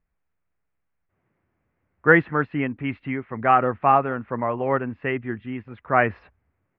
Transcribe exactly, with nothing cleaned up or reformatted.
Grace, mercy, and peace to you from God our Father and from our Lord and Savior Jesus Christ.